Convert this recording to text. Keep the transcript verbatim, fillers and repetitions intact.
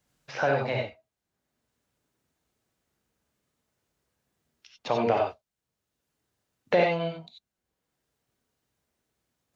사용해. 정답. 땡.